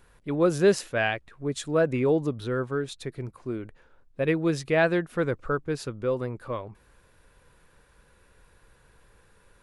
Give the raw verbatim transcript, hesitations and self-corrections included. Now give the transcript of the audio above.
It was this fact which led the old observers to conclude that it was gathered for the purpose of building comb.